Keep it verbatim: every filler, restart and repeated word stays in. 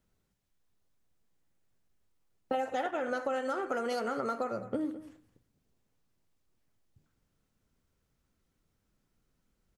Pero claro, pero no me acuerdo el nombre, por lo menos digo, no, no me acuerdo.